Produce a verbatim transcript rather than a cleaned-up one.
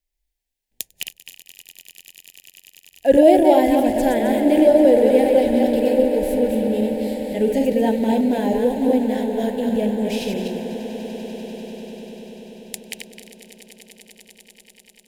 Rũĩ rwa River Tana nĩruo rũĩ rũrĩa rũraihu makĩria gũkũ bũrũri-inĩ na rũitagĩrĩra maĩ maruo mwena wa Indian Ocean.